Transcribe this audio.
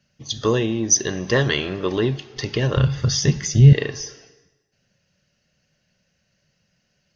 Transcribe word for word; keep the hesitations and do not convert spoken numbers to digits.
Blease and Deming lived together for six years.